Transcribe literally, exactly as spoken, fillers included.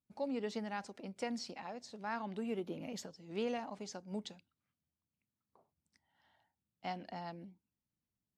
Dan kom je dus inderdaad op intentie uit. Waarom doe je de dingen? Is dat willen of is dat moeten? En um,